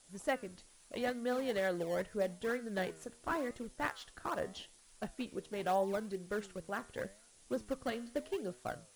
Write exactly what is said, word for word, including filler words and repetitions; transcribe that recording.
The second, a young millionaire lord who had during the night set fire to a thatched cottage, a feat which made all London burst with laughter, was proclaimed the king of fun.